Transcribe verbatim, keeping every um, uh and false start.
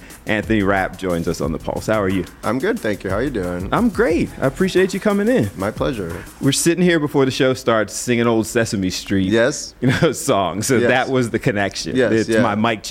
Anthony Rapp joins us on The Pulse. How are you? I'm good, thank you. How are you doing? I'm great. I appreciate you coming in. My pleasure. We're sitting here before the show starts singing old Sesame Street yes. you know, songs. So yes. that was the connection. Yes, it's yeah. my mic